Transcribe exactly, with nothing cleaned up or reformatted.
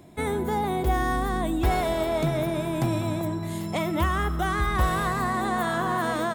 That I am, and I bow.